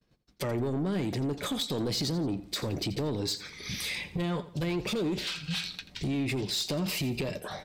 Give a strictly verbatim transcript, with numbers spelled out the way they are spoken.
very well made, and the cost on this is only twenty dollars. Now, they include the usual stuff. You get